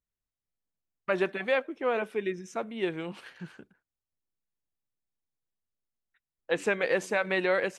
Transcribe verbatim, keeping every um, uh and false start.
Mas já teve época que eu era feliz e sabia, viu? Essa é, essa é a melhor, essa